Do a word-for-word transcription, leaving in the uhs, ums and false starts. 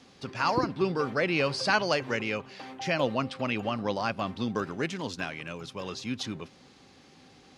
To Power on Bloomberg Radio, satellite radio, channel one twenty-one. We're live on Bloomberg Originals now, you know, as well as YouTube.